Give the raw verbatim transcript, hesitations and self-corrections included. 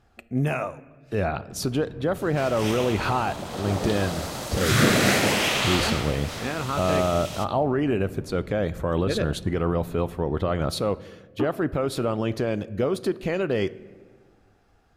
No. Yeah. So Je- Jeffrey had a really hot LinkedIn take recently. Yeah, hot take. Uh, I'll read it if it's okay for our listeners to get a real feel for what we're talking about. So Jeffrey posted on LinkedIn, ghosted candidate